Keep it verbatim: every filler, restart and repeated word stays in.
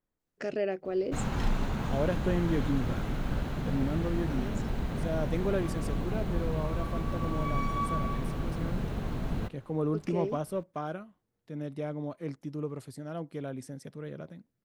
¿Carrera cuál es? Ahora estoy en bioquímica, terminando bioquímica. O sea, tengo la licenciatura, pero ahora falta como la defensa de la tesis, básicamente, que es como el último Ok. paso para tener ya como el título profesional, aunque la licenciatura ya la tengo.